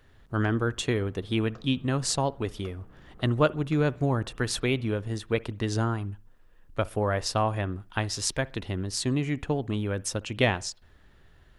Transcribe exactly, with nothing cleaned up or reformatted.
Remember, too, that he would eat no salt with you, and what would you have more to persuade you of his wicked design? Before I saw him, I suspected him as soon as you told me you had such a guest.